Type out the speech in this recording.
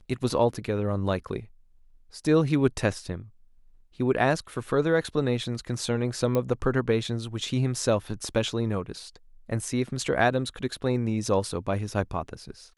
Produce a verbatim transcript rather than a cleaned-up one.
It was altogether unlikely. Still, he would test him. He would ask for further explanations concerning some of the perturbations which he himself had specially noticed, and see if Mister Adams could explain these also by his hypothesis.